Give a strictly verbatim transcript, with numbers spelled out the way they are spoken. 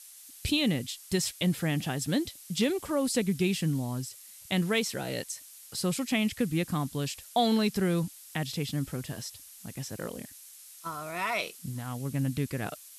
peonage, disenfranchisement, Jim Crow segregation laws, and race riots, social change could be accomplished only through agitation and protest, like I said earlier. All right. Now we're going to duke it out.